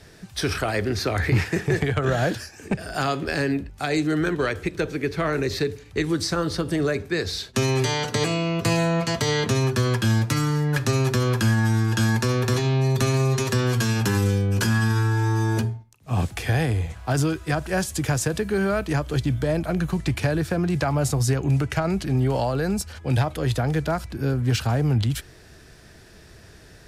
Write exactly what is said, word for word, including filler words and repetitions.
to schreiben, sorry. You're right. um, and I remember I picked up the guitar and I said, it would sound something like this. Okay, also ihr habt erst die Kassette gehört, ihr habt euch die Band angeguckt, die Kelly Family, damals noch sehr unbekannt in New Orleans, und habt euch dann gedacht, äh, wir schreiben ein Lied.